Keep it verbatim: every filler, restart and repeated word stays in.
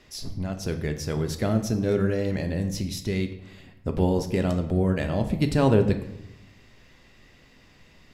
It's not so good. So Wisconsin, Notre Dame, and N C State, the Bulls get on the board. And all if you could tell, they're the